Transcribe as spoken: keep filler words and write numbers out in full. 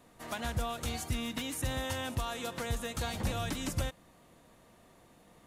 Panadol is still the same, but your presence can cure this pain.